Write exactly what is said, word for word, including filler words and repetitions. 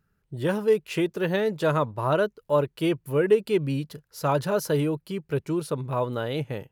यह वे क्षेत्र हैं जहाँ भारत और केप वर्डे के बीच साझा सहयोग की प्रचुर संभावनाएँ हैं।